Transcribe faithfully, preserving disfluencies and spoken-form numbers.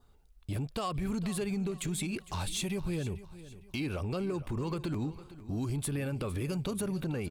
ఎంత అభివృద్ధి జరిగిందో చూసి ఆశ్చర్యపోయాను. ఈ రంగంలో పురోగతులు ఊహించలేనంత వేగంతో జరుగుతున్నాయి.